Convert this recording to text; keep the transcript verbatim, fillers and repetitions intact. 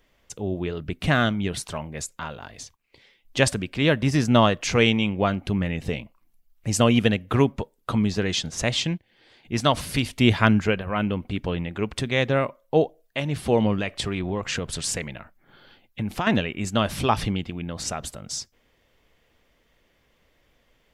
who will become your strongest allies. Just to be clear, this is not a training one-to-many thing. It's not even a group commiseration session. It's not fifty, one hundred random people in a group together, or any form of lecture, workshops, or seminar. And finally, it's not a fluffy meeting with no substance.